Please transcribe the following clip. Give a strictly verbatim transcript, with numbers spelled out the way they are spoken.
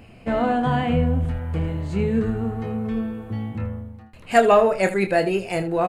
Your life is you. Hello everybody and welcome